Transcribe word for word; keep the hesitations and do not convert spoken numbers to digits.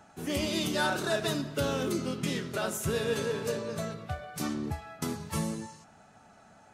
Vinha arrebentando de prazer.